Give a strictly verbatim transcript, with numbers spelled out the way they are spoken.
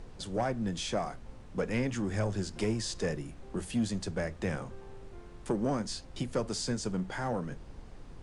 widened in shock, but Andrew held his gaze steady, refusing to back down. For once, he felt a sense of empowerment.